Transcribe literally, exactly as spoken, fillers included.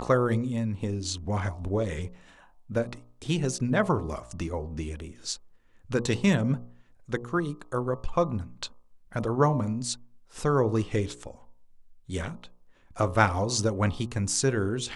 declaring in his wild way that he has never loved the old deities, that to him the Greek are repugnant and the Romans thoroughly hateful, yet avows that when he considers